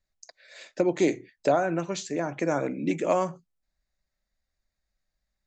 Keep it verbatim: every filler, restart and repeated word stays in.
طب اوكي، تعال نخش سريعا كده على الليج اه